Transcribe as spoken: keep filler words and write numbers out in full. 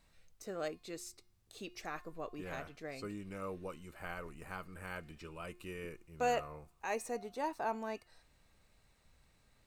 to like just keep track of what we yeah, had to drink. So you know what you've had, what you haven't had. Did you like it? You but know? I said to Jeff, I'm like,